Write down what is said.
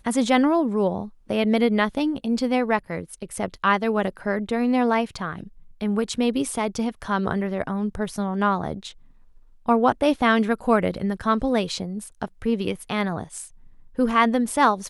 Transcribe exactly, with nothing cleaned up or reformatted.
As a general rule, they admitted nothing into their records except either what occurred during their lifetime, and which may be said to have come under their own personal knowledge, or what they found recorded in the compilations of previous annalists, who had themselves